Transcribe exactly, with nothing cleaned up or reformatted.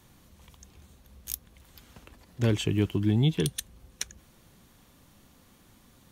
Дальше идет удлинитель.